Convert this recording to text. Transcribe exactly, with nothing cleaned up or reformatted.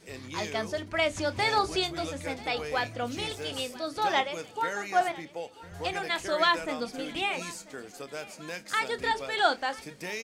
alcanzó el precio de doscientos sesenta y cuatro mil quinientos dólares cuando fue vendido en una subasta en dos mil diez. Hay otras pelotas